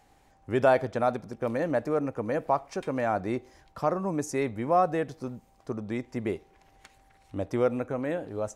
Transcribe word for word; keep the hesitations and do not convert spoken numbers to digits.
විධායක ජනාධිපති ක්‍රමය, මැතිවරණ ක්‍රමය, පක්ෂ ක්‍රමය ආදී කරුණු මෙසේ විවාදයට තුඩු දී තිබේ. මැතිවරණ ක්‍රමය,